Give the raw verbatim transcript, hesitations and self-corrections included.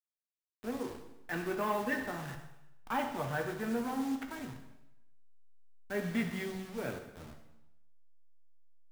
Oh, and with all this, I, I thought I was in the wrong place. I bid you welcome.